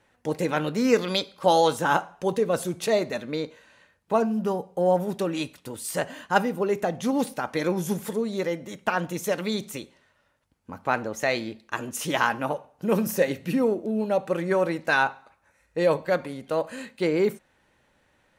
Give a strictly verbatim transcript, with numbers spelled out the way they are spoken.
Potevano dirmi cosa poteva succedermi. Quando ho avuto l'ictus avevo l'età giusta per usufruire di tanti servizi, ma quando sei anziano non sei più una priorità e ho capito che